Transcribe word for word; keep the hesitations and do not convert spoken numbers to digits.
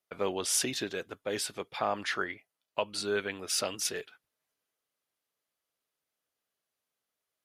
driver was seated at the base of a palm tree, observing the sunset.